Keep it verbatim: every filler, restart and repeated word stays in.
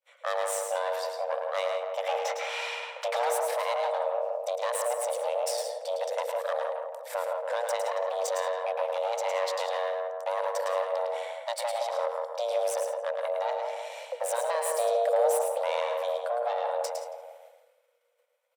Alles läuft so gerecht. Die großen Veränderungen, die das mit sich bringt, die betreffen alle. Von Content-Anbieter über Gerätehersteller, Werbetreibende, natürlich auch die User am Ende. Besonders die großen Player wie Google und